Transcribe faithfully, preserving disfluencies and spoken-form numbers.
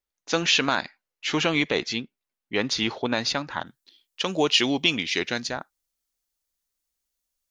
曾世迈出生于北京，原籍湖南湘潭，中国植物病理学专家。